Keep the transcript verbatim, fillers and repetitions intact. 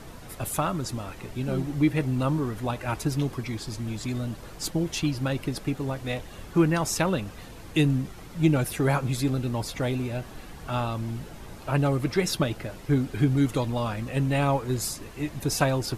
a farmer's market. You know, mm. we've had a number of like artisanal producers in New Zealand, small cheese makers, people like that, who are now selling in, you know, throughout New Zealand and Australia. Um, I know of a dressmaker who, who moved online, and now is it, the sales have